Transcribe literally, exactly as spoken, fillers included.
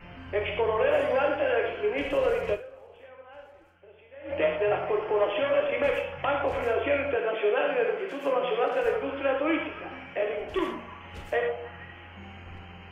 Ex coronel ayudante del exministro del Interior José Abraham, presidente de las corporaciones IMEX, Banco Financiero Internacional y del Instituto Nacional de la Industria Turística, el INTUR.